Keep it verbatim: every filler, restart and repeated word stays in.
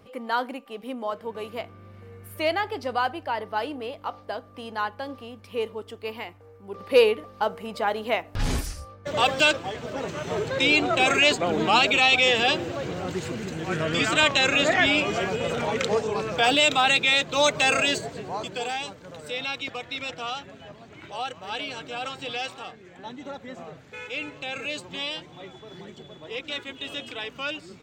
एक नागरिक की भी मौत हो गई है। सेना के जवाबी कार्रवाई में अब तक तीन आतंकी ढेर हो चुके हैं। मुठभेड़ अब भी जारी है। अब तक तीन टेररिस्ट मार गिराए गए हैं। तीसरा टेररिस्ट भी पहले मारे गए दो टेररिस्ट की तरह सेना की भर्ती में था और भारी हथियारों से लैस था। इन टेररिस्ट ने ए के फिफ्टी सिक्स राइफल्स